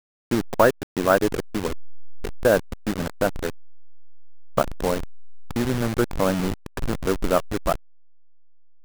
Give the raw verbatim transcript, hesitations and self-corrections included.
He was quite as delighted as he was. It said, even eccentric, "But, boy, you remember telling me you couldn't live without your bike."